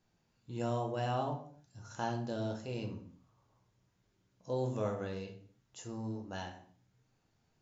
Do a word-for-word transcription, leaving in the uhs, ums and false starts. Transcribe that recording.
You will hand him over to me.